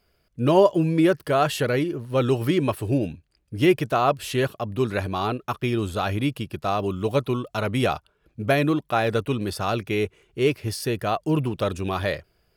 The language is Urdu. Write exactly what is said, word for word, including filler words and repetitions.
نوءمیت کا شرعی و لغوی مفہوم یہ کتاب شیخ عبد الرحمن عقیل الظاہری کی کتاب اللغۃ العربیہ بین القاعدۃ المثال کے ایک حصے کا اردو ترجمہ ہے.